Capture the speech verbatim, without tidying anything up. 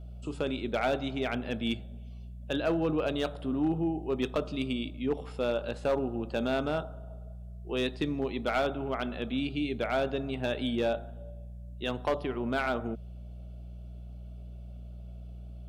لإبعاده عن أبيه: الأول أن يقتلوه وبقتله يخفى أثره تماما ويتم إبعاده عن أبيه إبعادا نهائيا ينقطع معه